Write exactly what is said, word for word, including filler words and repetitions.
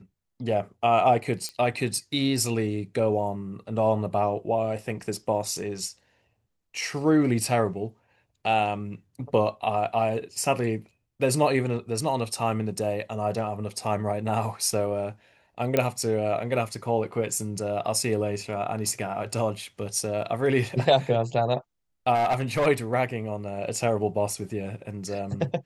Yeah, I, I could I could easily go on and on about why I think this boss is truly terrible. Um, but I, I sadly there's not even there's not enough time in the day, and I don't have enough time right now. So uh, I'm gonna have to uh, I'm gonna have to call it quits, and uh, I'll see you later. I need to get out of Dodge, but uh, I've really Yeah, I can understand that. uh, I've enjoyed ragging on uh, a terrible boss with you, and um,